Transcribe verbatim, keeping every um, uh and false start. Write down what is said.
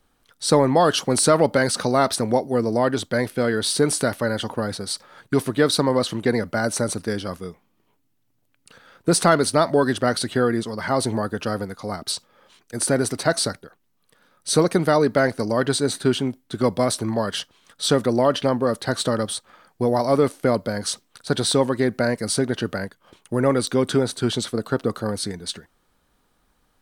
So in March, when several banks collapsed in what were the largest bank failures since that financial crisis, you'll forgive some of us from getting a bad sense of deja vu. This time, it's not mortgage-backed securities or the housing market driving the collapse. Instead, it's the tech sector. Silicon Valley Bank, the largest institution to go bust in March, served a large number of tech startups, while other failed banks, such as Silvergate Bank and Signature Bank, were known as go-to institutions for the cryptocurrency industry.